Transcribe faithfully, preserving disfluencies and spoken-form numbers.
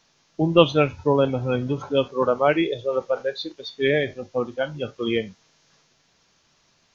Un dels grans problemes en la indústria del programari és la dependència que es crea entre el fabricant i el client.